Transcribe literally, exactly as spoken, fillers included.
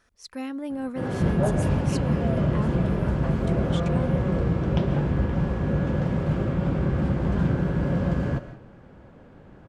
Scrambling over the fences like scrambling alligator towards Drummond.